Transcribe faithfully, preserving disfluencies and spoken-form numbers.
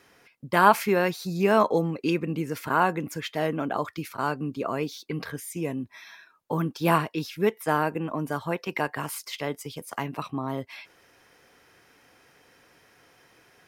dafür hier, um eben diese Fragen zu stellen und auch die Fragen, die euch interessieren. Und ja, ich würde sagen, unser heutiger Gast stellt sich jetzt einfach mal